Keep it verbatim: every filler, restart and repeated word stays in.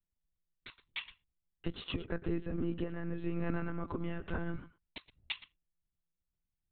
Ekicweka teza mia igana nizingana na makumi ataano.